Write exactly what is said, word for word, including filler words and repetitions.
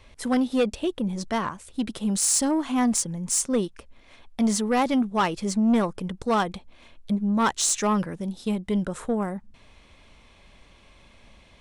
So when he had taken his bath, he became so handsome and sleek, and as red and white as milk and blood, and much stronger than he had been before.